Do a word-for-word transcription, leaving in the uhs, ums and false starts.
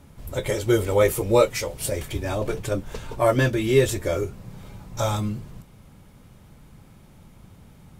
Okay, it's moving away from workshop safety now, but um, I remember years ago um,